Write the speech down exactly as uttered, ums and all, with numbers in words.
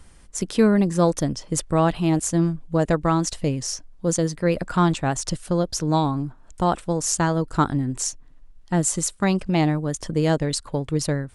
Secure and exultant, his broad, handsome, weather-bronzed face was as great a contrast to Philip's long, thoughtful, sallow countenance as his frank manner was to the other's cold reserve.